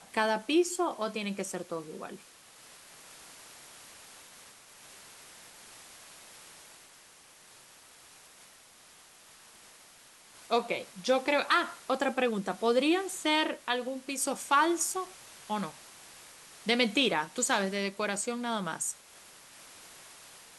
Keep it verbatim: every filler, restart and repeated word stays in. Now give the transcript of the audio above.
cada piso o tienen que ser todos iguales? Ok, yo creo... Ah, otra pregunta. ¿Podrían ser algún piso falso o no? De mentira, tú sabes, de decoración nada más.